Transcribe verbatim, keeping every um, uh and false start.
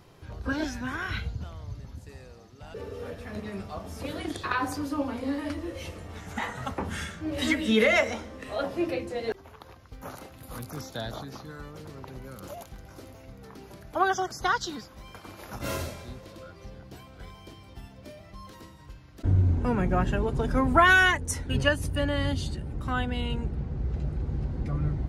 What is that? I'm trying to get an upstairs. Haley's ass was on my head. Did you eat it? Well, I think I did. Like the statues here, where'd they go? Oh my gosh, like statues! Oh my gosh, I look like a rat! We just finished climbing